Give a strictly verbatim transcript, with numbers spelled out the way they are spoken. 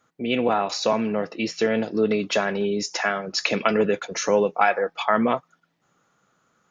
Meanwhile, some northeastern Lunigianese towns came under the control of either Parma.